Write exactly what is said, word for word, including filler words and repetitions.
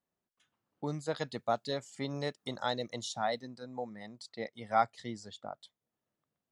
Unsere Debatte findet in einem entscheidenden Moment der Irak-Krise statt.